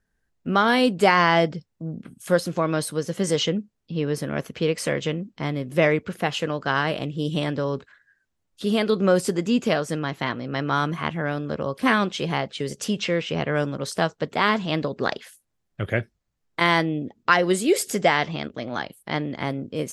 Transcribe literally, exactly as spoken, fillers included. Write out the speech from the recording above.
My dad, first and foremost, was a physician. He was an orthopedic surgeon and a very professional guy. And he handled he handled most of the details in my family. My mom had her own little account. She had she was a teacher. She had her own little stuff. But dad handled life. Okay. And I was used to dad handling life. And and it